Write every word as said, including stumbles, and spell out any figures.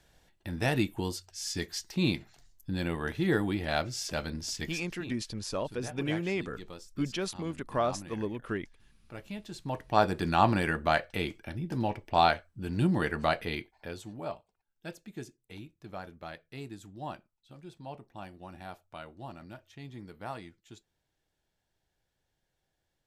And that equals sixteen. And then over here we have seven sixteen. He introduced himself so as the new neighbor who just moved across the little creek. But I can't just multiply the denominator by eight. I need to multiply the numerator by eight as well. That's because eight divided by eight is one. So I'm just multiplying one half by one. I'm not changing the value, just